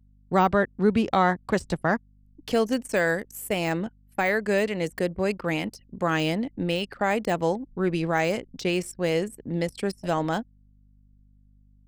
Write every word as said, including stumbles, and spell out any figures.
Robert Ruby R. Christopher, Kilted Sir Sam, Firegood and his good boy Grant, Brian, May Cry Devil, Ruby Riot, Jay Swizz, Mistress Velma,